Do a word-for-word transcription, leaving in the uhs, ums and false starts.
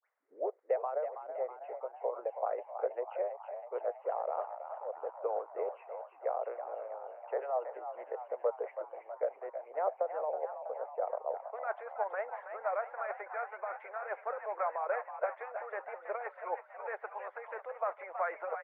Demarăm sinterice când orele paisprezece până seara, orele douăzeci, iar în celelalte zile, sâmbătă și duminică, de dimineața de la opt până seara la opt. În acest moment, în Arad se mai efectuează vaccinare fără programare la centrul de tip drive-thru, unde se folosește tot vaccin Pfizer.